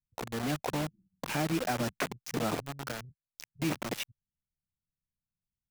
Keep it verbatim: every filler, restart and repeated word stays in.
kumenya ko hari Abatutsi bahunga bifashishije